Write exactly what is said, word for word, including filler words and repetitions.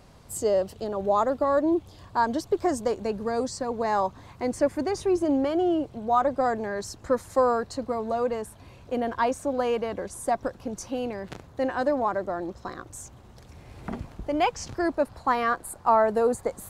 in a water garden, um, just because they, they grow so well. And so for this reason, many water gardeners prefer to grow lotus in an isolated or separate container than other water garden plants. The next group of plants are those that